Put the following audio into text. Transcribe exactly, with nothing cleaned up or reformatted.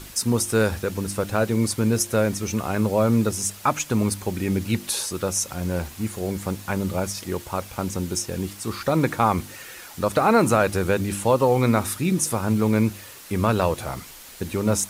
Es musste der Bundesverteidigungsminister inzwischen einräumen, dass es Abstimmungsprobleme gibt, sodass eine Lieferung von einunddreißig Leopard-Panzern bisher nicht zustande kam. Und auf der anderen Seite werden die Forderungen nach Friedensverhandlungen immer lauter. Mit Jonas